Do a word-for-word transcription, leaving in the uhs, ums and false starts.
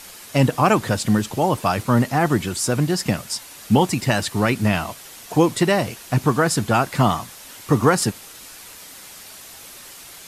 And Auto customers qualify for an average of seven discounts. Multitask right now. Quote today at Progressive dot com. Progressive.